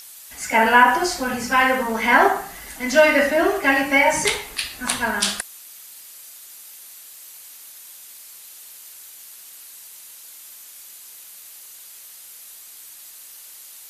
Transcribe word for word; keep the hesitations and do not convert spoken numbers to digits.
Scarlatos for his valuable help. Enjoy the film. Καλή θέαση. Να είστε καλά.